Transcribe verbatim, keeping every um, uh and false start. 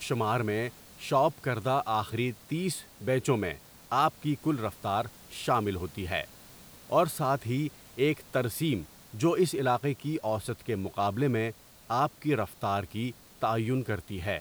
شمار میں شاپ کردہ آخری تیس بیچوں میں آپ کی کل رفتار شامل ہوتی ہے اور ساتھ ہی ایک ترسیم جو اس علاقے کی اوسط کے مقابلے میں آپ کی رفتار کی تعین کرتی ہے۔